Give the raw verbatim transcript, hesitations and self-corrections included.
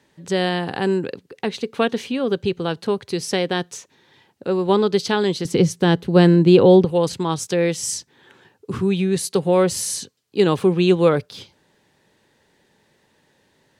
The, and actually quite a few of the people I've talked to say that uh, one of the challenges is that when the old horse masters who use the horse, you know, for real work,